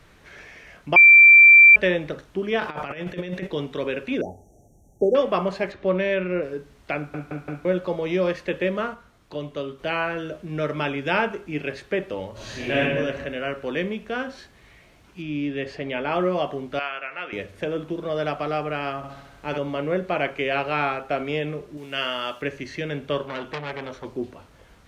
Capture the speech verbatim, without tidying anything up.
Vamos a tener una tertulia aparentemente controvertida, pero vamos a exponer tanto él como yo este tema con total normalidad y respeto, sin ánimo de generar polémicas y de señalar o apuntar a nadie. Cedo el turno de la palabra a don Manuel para que haga también una precisión en torno al tema que nos ocupa.